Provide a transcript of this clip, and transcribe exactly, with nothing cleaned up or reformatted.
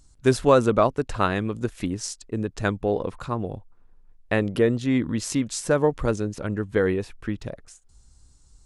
This was about the time of the feast in the temple of Kamo, and Genji received several presents under various pretexts.